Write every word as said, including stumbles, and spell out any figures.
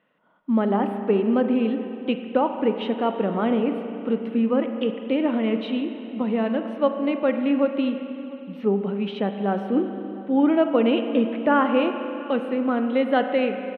मला स्पेनमधील टिकटॉक प्रेक्षकाप्रमाणेच पृथ्वीवर एकटे राहण्याची भयानक स्वप्ने पडली होती, जो भविष्यातला असून पूर्णपणे एकटा आहे असे मानले जाते.